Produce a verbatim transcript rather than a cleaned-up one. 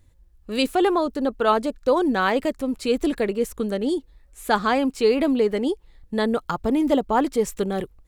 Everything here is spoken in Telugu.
విఫలమవుతున్న ప్రాజెక్ట్తో నాయకత్వం చేతులు కడిగేసుకుందని, సహాయం చేయడం లేదని నన్ను అపనిందల పాలు చేస్తున్నారు.